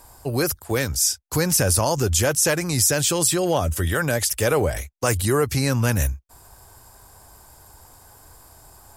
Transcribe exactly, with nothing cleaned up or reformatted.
with Quince. Quince has all the jet-setting essentials you'll want for your next getaway, like European linen,